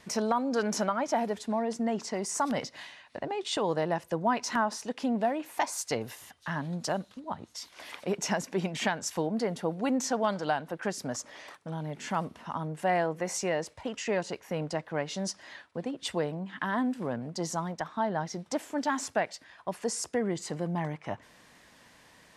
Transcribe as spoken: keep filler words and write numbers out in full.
To London tonight ahead of tomorrow's NATO summit. But they made sure they left the White House looking very festive and um, white. It has been transformed into a winter wonderland for Christmas. Melania Trump unveiled this year's patriotic-themed decorations, with each wing and room designed to highlight a different aspect of the spirit of America.